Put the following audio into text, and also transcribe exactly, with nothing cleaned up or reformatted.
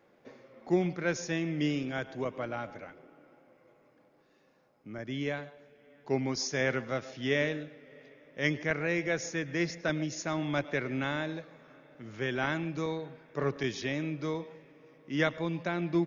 Cumpra-se em mim a tua palavra. Maria, como serva fiel, encarrega-se desta missão maternal, velando, protegendo e apontando